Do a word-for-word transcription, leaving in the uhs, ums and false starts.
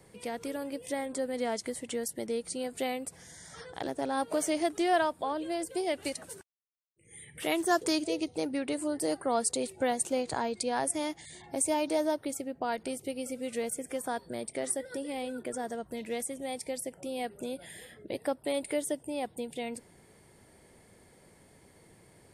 आती रहूँगी फ्रेंड्स, जो मेरी आज के वीडियोस में देख रही हैं फ्रेंड्स। अल्लाह ताला आपको सेहत दे और आप ऑलवेज भी हैप्पी रहो। फ्रेंड्स आप देख रहे हैं कितने ब्यूटीफुल से क्रॉस स्टिच ब्रेसलेट आइडियाज़ हैं। ऐसे आइडियाज़ आप किसी भी पार्टीज़ पे किसी भी ड्रेसेस के साथ मैच कर सकती हैं। इनके साथ आप अपने ड्रेसेस मैच कर सकती हैं, अपने मेकअप मैच कर सकती हैं, अपनी फ्रेंड्स